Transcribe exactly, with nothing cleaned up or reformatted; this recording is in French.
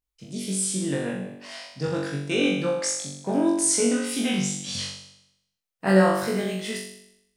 C'est difficile de recruter, donc ce qui compte, c'est de fidéliser. Alors Frédéric, juste